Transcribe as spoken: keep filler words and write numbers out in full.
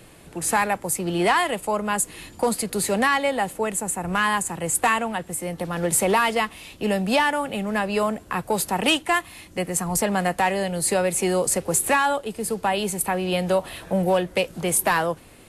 Impulsar la posibilidad de reformas constitucionales, las Fuerzas Armadas arrestaron al presidente Manuel Zelaya y lo enviaron en un avión a Costa Rica. Desde San José el mandatario denunció haber sido secuestrado y que su país está viviendo un golpe de Estado.